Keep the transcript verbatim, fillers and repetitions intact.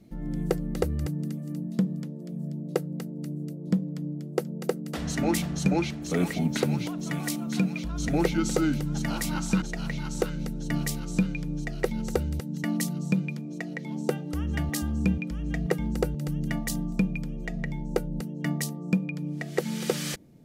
Smosh, smosh, smosh, smosh, smosh, smosh your seed.